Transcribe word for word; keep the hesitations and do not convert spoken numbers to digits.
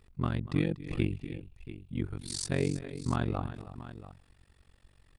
My dear P, you have saved my life.